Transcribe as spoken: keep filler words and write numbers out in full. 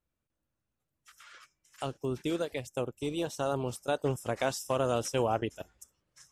El cultiu d'aquesta orquídia s'ha demostrat un fracàs fora del seu hàbitat.